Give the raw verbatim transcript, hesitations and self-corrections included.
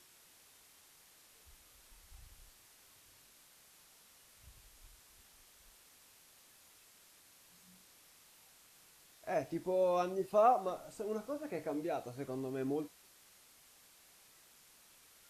Eh, tipo anni fa, ma se- una cosa che è cambiata secondo me molto